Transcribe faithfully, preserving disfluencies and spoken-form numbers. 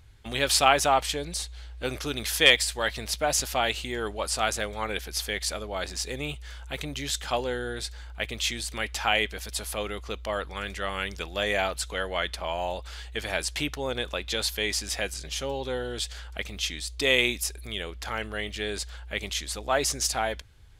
We have size options, including fixed, where I can specify here what size I want it if it's fixed, otherwise it's any. I can choose colors, I can choose my type if it's a photo, clip art, line drawing, the layout, square, wide, tall. If it has people in it, like just faces, heads, and shoulders, I can choose dates, you know, time ranges. I can choose the license type.